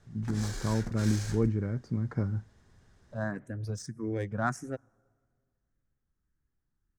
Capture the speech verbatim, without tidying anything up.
de Natal pra Lisboa direto, né, cara? É, temos esse voo aí, graças a